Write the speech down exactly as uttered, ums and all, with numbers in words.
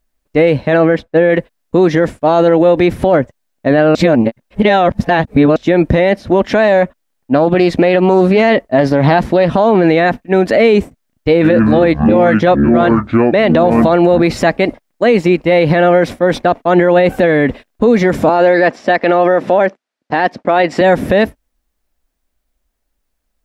Day Hanover's third, who's your father will be fourth. And that'll June. You know, we will Jim Pants will try her. Nobody's made a move yet, as they're halfway home in the afternoon's eighth. David David Lloyd George up front. Mando Fun will be second. Lazy Day Hanover's first up underway third. Who's your father got second over fourth. Pat's Pride's there fifth.